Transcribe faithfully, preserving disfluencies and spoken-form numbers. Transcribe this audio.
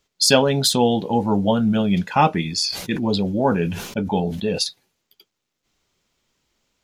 Selling sold over one million copies, it was awarded a gold disc.